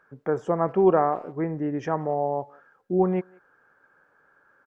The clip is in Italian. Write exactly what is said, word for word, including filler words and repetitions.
per sua natura, quindi diciamo unico.